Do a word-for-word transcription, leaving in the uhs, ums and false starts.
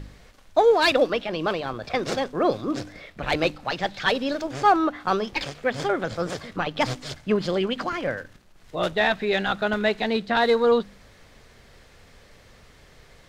Oh, I don't make any money on the ten-cent rooms, but I make quite a tidy little sum on the extra services my guests usually require. Well, Daffy, you're not going to make any tidy little...